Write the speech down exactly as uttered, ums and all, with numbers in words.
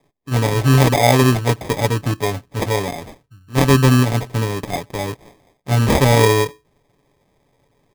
you know, he had always looked for other people to hear of. Never been the entrepreneur type, right? And so,